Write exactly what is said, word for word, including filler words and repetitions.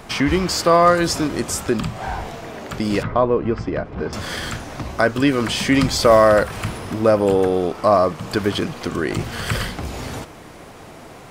Shooting Star is the, it's the, the hollow, you'll see after this. I believe I'm Shooting Star level, uh, Division three.